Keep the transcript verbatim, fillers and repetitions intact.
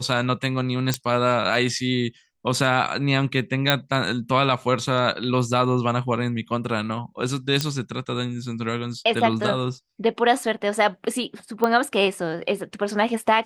o sea, no tengo ni una espada, ahí sí, o sea, ni aunque tenga ta- toda la fuerza, los dados van a jugar en mi contra, ¿no? Eso, de eso se trata Dungeons and Dragons, de los Exacto, dados. de pura suerte. O sea, sí, supongamos que eso, es, tu personaje está